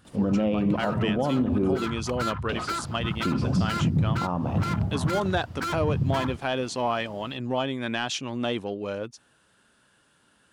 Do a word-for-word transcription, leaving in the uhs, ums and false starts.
In the name of the one who holding his own up ready for smiting it when the time should come. Amen. As one that the poet might have had his eye on in writing the national naval words.